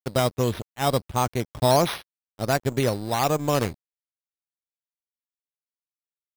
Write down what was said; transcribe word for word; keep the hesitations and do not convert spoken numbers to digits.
about those out-of-pocket costs. Now, that could be a lot of money.